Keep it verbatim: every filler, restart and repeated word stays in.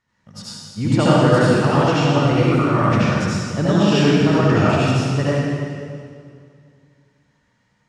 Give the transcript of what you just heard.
You tell the person how much you want to pay for car insurance, and they'll show you coverage options today.